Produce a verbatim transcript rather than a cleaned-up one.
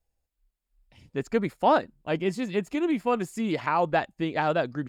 it's gonna be fun. Like it's just it's gonna be fun to see how that thing, how that group